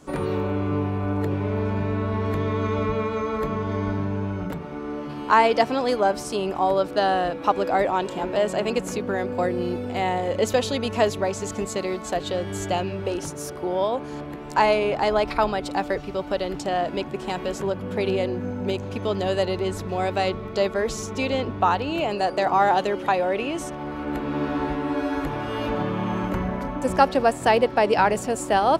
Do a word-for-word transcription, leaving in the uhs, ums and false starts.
I definitely love seeing all of the public art on campus. I think it's super important, uh, especially because Rice is considered such a STEM-based school. I, I like how much effort people put in to make the campus look pretty and make people know that it is more of a diverse student body and that there are other priorities. The sculpture was cited by the artist herself,